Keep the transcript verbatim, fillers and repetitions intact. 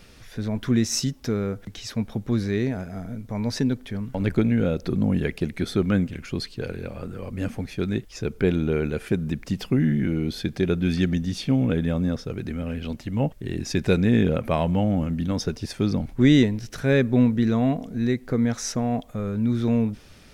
faisant tous les sites euh, qui sont proposés euh, pendant ces nocturnes. On a connu à Thonon il y a quelques semaines quelque chose qui a l'air d'avoir bien fonctionné, qui s'appelle euh, la fête des petites rues. Euh, c'était la deuxième édition, l'année dernière ça avait démarré gentiment, et cette année apparemment un bilan satisfaisant. Oui, un très bon bilan. Les commerçants euh, nous ont